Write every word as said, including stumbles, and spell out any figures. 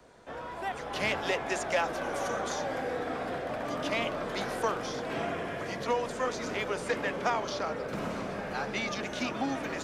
You can't let this guy throw first. He can't be first. When he throws first, he's able to set that power shot up. I need you to keep moving this